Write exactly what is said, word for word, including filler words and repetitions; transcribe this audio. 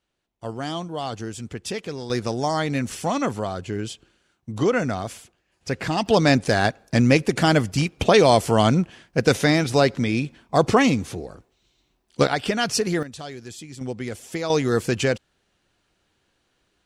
around Rodgers, and particularly the line in front of Rodgers, good enough to complement that and make the kind of deep playoff run that the fans like me are praying for. Look, I cannot sit here and tell you this season will be a failure if the Jets